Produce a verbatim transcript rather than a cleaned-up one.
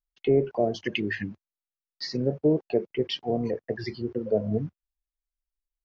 state constitution, Singapore kept its own executive government.